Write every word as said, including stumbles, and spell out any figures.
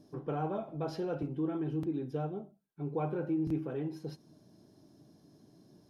L'emprada va ser la tintura més utilitzada en quatre tints diferents d'estil.